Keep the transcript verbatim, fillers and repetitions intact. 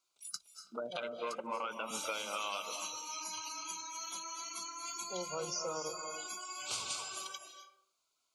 Road मारा डंका यार। ओ भाई साहब